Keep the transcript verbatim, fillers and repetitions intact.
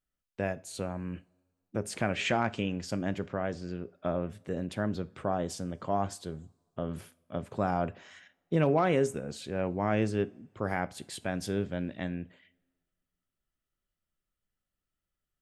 that's um that's kind of shocking some enterprises of, of the in terms of price and the cost of of of cloud. You know, why is this? Uh, why is it perhaps expensive? And and